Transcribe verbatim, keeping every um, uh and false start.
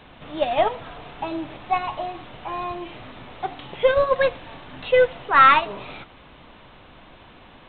you, and there is um, a pool with two slides.